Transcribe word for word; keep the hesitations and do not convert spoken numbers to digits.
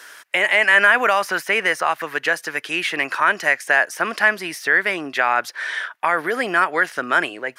And, and and I would also say this off of a justification and context that sometimes these surveying jobs are really not worth the money. Like